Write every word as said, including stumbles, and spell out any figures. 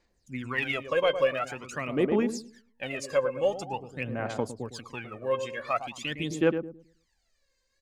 the radio play-by-play announcer of the Toronto Maple Leafs, and he has covered multiple international sports, including the World Junior Hockey Championship,